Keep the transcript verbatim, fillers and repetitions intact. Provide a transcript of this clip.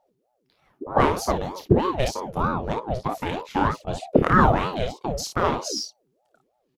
Wasserman's previous involvement with the franchise was Power Rangers in space.